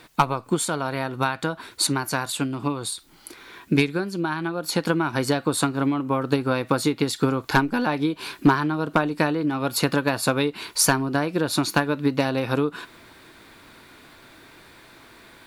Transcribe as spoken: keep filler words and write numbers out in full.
अब कुशल अर्यालबाट समाचार सुन्नुहोस्। वीरगञ्ज महानगर क्षेत्रमा हैजाको संक्रमण बढ्दै गएपछि त्यसको रोकथामका लागि महानगरपालिकाले नगर क्षेत्रका सबै सामुदायिक र संस्थागत विद्यालयहरू